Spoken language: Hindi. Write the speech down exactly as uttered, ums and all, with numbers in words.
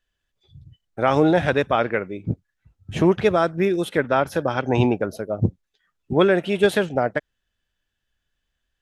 राहुल ने हदें पार कर दी। शूट के बाद भी उस किरदार से बाहर नहीं निकल सका। वो लड़की जो सिर्फ नाटक